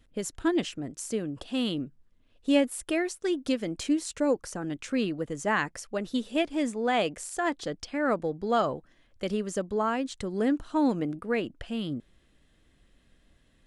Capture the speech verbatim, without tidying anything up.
His punishment soon came. He had scarcely given two strokes on a tree with his axe when he hit his leg such a terrible blow that he was obliged to limp home in great pain.